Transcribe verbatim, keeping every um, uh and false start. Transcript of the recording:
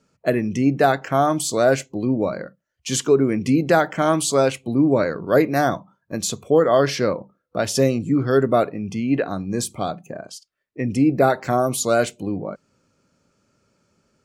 at Indeed.com slash Blue Wire. Just go to Indeed.com slash Blue Wire right now and support our show by saying you heard about Indeed on this podcast. Indeed.com slash Blue Wire.